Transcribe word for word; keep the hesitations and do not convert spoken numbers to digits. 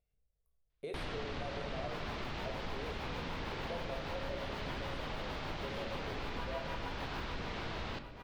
ਇਸ ਯੋਜਨਾ ਦੇ ਨਾਲ ਅੱਜ